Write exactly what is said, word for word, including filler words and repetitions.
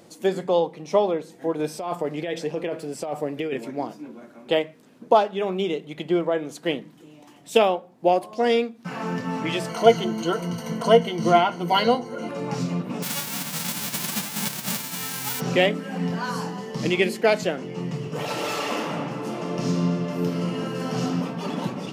physical controllers for this software, and you can actually hook it up to the software and do it if you want. Okay, but you don't need it. You can do it right on the screen. So while it's playing, you just click and click and grab the vinyl. Okay, and you get a scratch sound.